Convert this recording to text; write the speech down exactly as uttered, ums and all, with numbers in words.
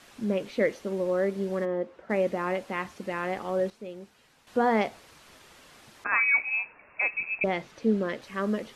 make sure it's the Lord. You want to pray about it, fast about it, all those things. But yes, too much. How much